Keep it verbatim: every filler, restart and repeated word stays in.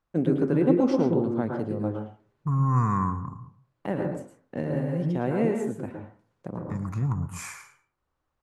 Düşündüğü kadarıyla boş olduğunu fark ediyorlar. Hmm, Evet, e, hikaye sizde. Devam. ilginç.